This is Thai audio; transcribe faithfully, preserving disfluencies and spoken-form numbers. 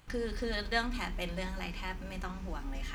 คือคือเรื่องแทบเป็นเรื่องอะไรแทบไม่ต้องห่วงเลยค่ะ